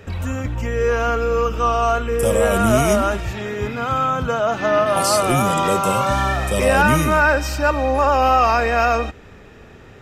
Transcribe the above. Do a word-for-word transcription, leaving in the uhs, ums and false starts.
ترانيم حصريا لدى ترانيم. يا ما شاء الله يا